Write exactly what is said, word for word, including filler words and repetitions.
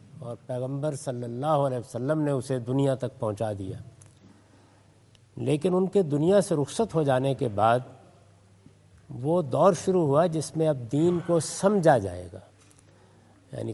और पैगंबर सल्लल्लाहु अलैहि वसल्लम ने उसे दुनिया तक पहुंचा दिया। लेकिन उनके दुनिया से रुखसत हो जाने के बाद वो दौर शुरू हुआ जिसमें अब दीन को समझा जाएगा, यानी